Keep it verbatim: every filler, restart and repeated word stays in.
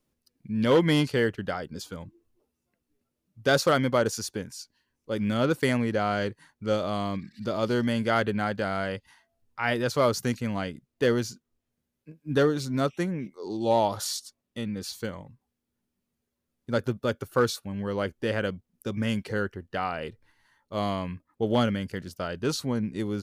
No main character died in this film. That's what I meant by the suspense. Like, none of the family died. The um the other main guy did not die. I that's what I was thinking. Like, there was there was nothing lost in this film. Like the like the first one where like they had a the main character died. Um, well, one of the main characters died. This one, it was